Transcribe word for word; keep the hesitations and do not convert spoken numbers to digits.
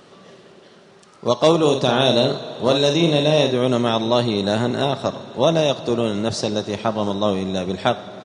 وقوله تعالى والذين لا يدعون مع الله إلها آخر ولا يقتلون النفس التي حرم الله إلا بالحق